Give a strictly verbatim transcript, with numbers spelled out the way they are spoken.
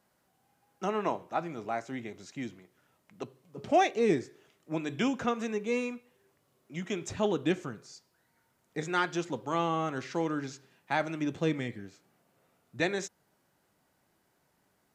No, no, no. I think the last three games. Excuse me. The the point is, when the dude comes in the game, you can tell a difference. It's not just LeBron or Schroeder just having to be the playmakers. Dennis